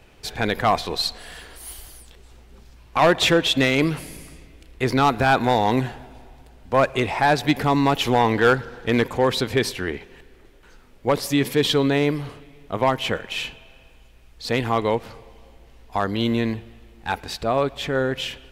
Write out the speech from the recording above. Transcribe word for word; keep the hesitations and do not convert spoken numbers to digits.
Pentecostals. Our church name is not that long, but it has become much longer in the course of history. What's the official name of our church? Saint Hagop Armenian Apostolic Church